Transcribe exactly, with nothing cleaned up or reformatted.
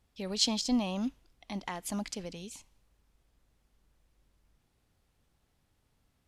Here we change the name and add some activities.